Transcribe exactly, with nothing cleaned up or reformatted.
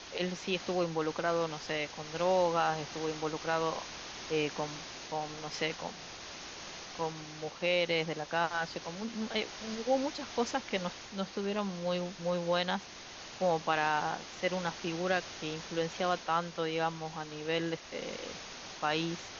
él sí estuvo involucrado, no sé, con drogas, estuvo involucrado eh, con, con, no sé, con, con mujeres de la calle, con, mu- eh, hubo muchas cosas que no, no estuvieron muy, muy buenas como para ser una figura que influenciaba tanto, digamos, a nivel este país.